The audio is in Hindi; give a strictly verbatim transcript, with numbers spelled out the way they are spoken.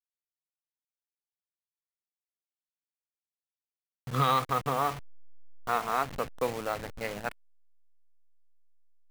हाँ हाँ हाँ हाँ हाँ, सबको बुला देंगे यार।